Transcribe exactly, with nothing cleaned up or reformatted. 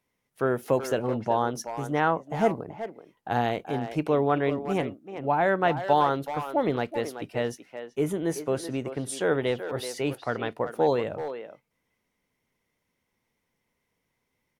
for folks for that own folks bonds, that own bonds is now a headwind. headwind. Uh, and uh, people are wondering, people are wondering man, man, why are my why bonds are my performing like this? Like because, because isn't this supposed isn't this to be the conservative, be conservative or safe, or part, safe of my part of my portfolio?